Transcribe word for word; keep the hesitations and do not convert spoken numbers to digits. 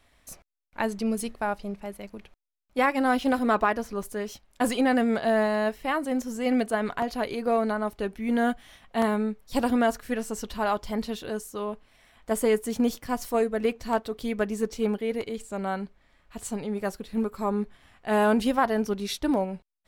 Also die Musik war auf jeden Fall sehr gut. Ja, genau, ich finde auch immer beides lustig. Also ihn dann im äh, Fernsehen zu sehen mit seinem alter Ego und dann auf der Bühne. Ähm, ich hatte auch immer das Gefühl, dass das total authentisch ist, so, dass er jetzt sich nicht krass vorher überlegt hat, okay, über diese Themen rede ich, sondern hat es dann irgendwie ganz gut hinbekommen. Äh, und wie war denn so die Stimmung?